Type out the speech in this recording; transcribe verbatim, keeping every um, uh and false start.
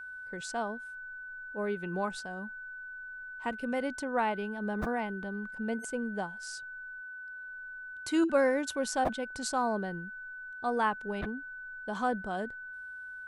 herself, or even more so, had committed to writing a memorandum commencing thus: Two birds were subject to Solomon, a lapwing, the hudbud,